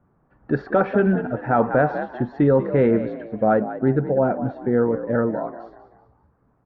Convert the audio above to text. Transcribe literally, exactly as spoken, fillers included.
Discussion of how best to seal caves to provide breathable atmosphere with airlocks.